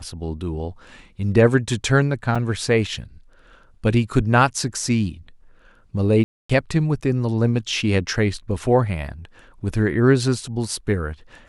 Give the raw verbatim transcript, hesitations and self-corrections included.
possible duel, endeavored to turn the conversation, but he could not succeed. Milady kept him within the limits she had traced beforehand, with her irresistible spirit,